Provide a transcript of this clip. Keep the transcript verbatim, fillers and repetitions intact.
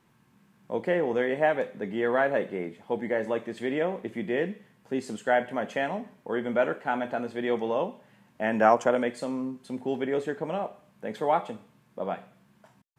Okay, well there you have it, the Ghia ride height gauge. Hope you guys liked this video. If you did, please subscribe to my channel, or even better, comment on this video below, and I'll try to make some, some cool videos here coming up. Thanks for watching. Bye-bye.